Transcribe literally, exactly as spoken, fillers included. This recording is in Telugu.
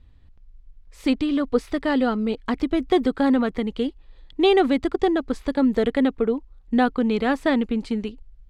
సిటీలో పుస్తకాలు అమ్మే అతిపెద్ద దుకాణం అతనికి నేను వెతుకుతున్న పుస్తకం దొరకనప్పుడు నాకు నిరాశ అనిపించింది.